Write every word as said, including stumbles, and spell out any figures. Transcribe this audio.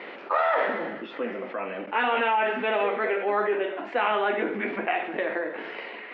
She swings in the front end. I don't know, I just bent over a freaking organ that sounded like it would be back there.